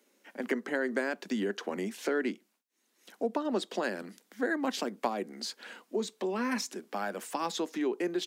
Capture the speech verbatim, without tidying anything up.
and comparing that to the year twenty thirty. Obama's plan, very much like Biden's, was blasted by the fossil fuel industry